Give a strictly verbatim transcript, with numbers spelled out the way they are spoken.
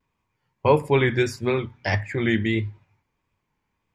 Hopefully this will actually be